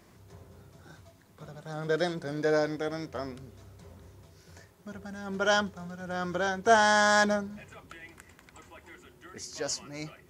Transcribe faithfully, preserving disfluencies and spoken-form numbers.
It's just me.